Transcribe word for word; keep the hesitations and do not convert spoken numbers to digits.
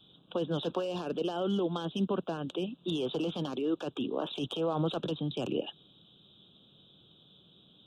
pues no se puede dejar de lado lo más importante y es el escenario educativo, así que vamos a presencialidad.